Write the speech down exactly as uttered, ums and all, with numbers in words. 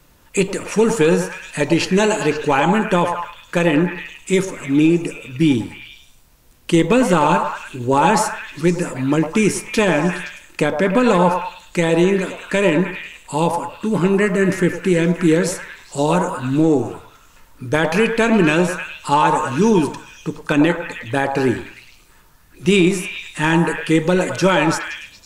It fulfills additional requirement of current if need be. Cables are wires with multi-strand capable of carrying current of two hundred fifty amperes or more. Battery terminals are used to connect battery. These and cable joints